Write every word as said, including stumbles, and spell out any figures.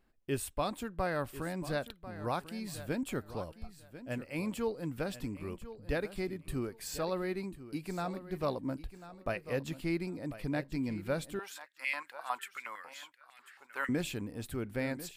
is sponsored by our friends at Rocky's Venture Club, an angel investing group dedicated to accelerating economic development by educating and connecting investors and entrepreneurs. Their mission is to advance